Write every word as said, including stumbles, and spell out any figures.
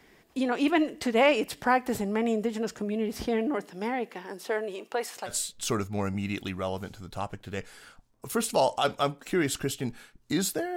You know, even today, it's practiced in many indigenous communities here in North America, and certainly in places like... That's sort of more immediately relevant to the topic today. First of all, I'm, I'm curious, Christian, is there